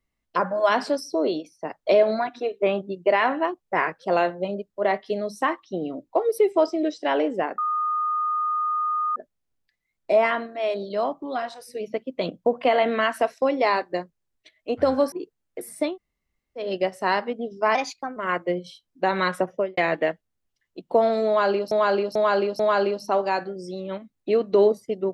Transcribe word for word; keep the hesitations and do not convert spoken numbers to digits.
A bolacha suíça é uma que vem de Gravatá, que ela vende por aqui no saquinho, como se fosse industrializada. É a melhor bolacha suíça que tem, porque ela é massa folhada. Então você sem manteiga, sabe, de várias camadas da massa folhada. E com ali, com ali, com ali, com ali o salgadozinho e o doce do